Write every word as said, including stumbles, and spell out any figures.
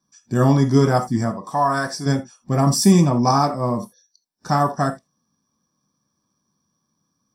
They're only good after you have a car accident. But I'm seeing a lot of chiropractic